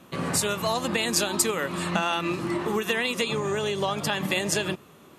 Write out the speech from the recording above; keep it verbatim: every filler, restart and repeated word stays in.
So of all the bands on tour, um, were there any that you were really longtime fans of?